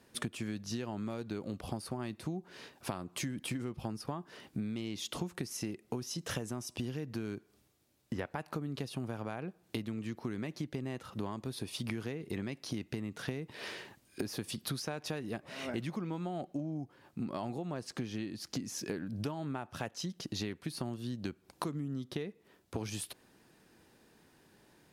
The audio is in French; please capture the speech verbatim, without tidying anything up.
ce que tu veux dire en mode on prend soin et tout, enfin tu, tu veux prendre soin, mais je trouve que c'est aussi très inspiré de... Il n'y a pas de communication verbale, et donc du coup le mec qui pénètre doit un peu se figurer, et le mec qui est pénétré se figue, tout ça, tu vois, y a... ouais. Et du coup le moment où, en gros moi ce que j'ai, ce qui, dans ma pratique, j'ai plus envie de communiquer pour juste